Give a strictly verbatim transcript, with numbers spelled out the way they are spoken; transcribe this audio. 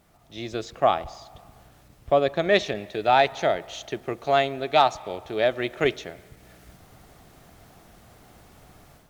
Jesus Christ, for the commission to thy church to proclaim the gospel to every creature,